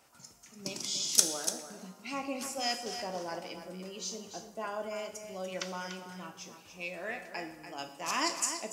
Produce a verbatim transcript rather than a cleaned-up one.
Make sure the packing slip, we've got a lot of information about it. Blow your mind, not your hair. I love that.